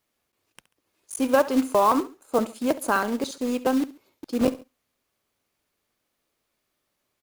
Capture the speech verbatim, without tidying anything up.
Sie wird in Form von vier Zahlen geschrieben, die mit